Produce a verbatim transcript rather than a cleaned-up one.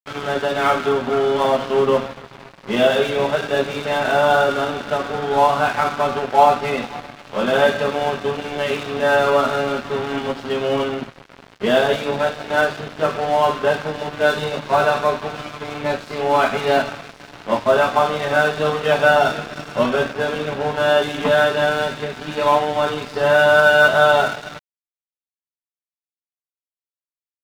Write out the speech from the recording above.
محمدا عبده ورسوله يا أيها الذين آمنوا اتقوا الله حق تقاته ولا تموتن إلا وأنتم مسلمون يا أيها الناس اتقوا ربكم الذي خلقكم من نفس واحدة وخلق منها زوجها وبث منهما رجالا كثيرا ونساء